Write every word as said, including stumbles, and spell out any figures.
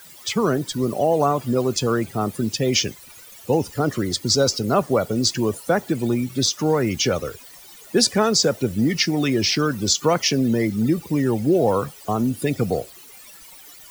deterrent to an all-out military confrontation. Both countries possessed enough weapons to effectively destroy each other. This concept of mutually assured destruction made nuclear war unthinkable.